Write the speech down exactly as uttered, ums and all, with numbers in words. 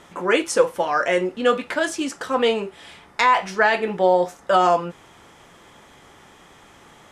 great so far. And, you know, because he's coming at Dragon Ball, um,